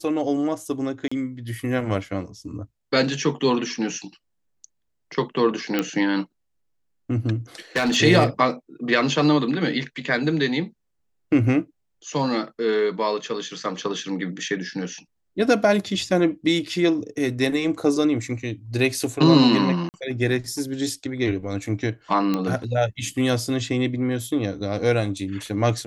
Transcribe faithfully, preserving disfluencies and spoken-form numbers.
sonra olmazsa buna kayayım bir düşüncem var şu an aslında. Bence çok doğru düşünüyorsun. Çok doğru düşünüyorsun yani. Hı hı. Yani şeyi Ee, a- a- yanlış anlamadım değil mi? İlk bir kendim deneyeyim, hı hı. sonra e, bağlı çalışırsam çalışırım gibi bir şey düşünüyorsun. Ya da belki işte hani bir iki yıl e, deneyim kazanayım. Çünkü direkt sıfırdan girmek Hmm, böyle gereksiz bir risk gibi geliyor bana. Çünkü anladım. ha- daha iş dünyasının şeyini bilmiyorsun ya. Daha öğrenciyim işte maksimum